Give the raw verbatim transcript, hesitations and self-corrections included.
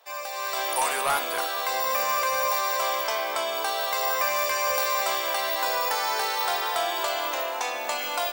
Orlander.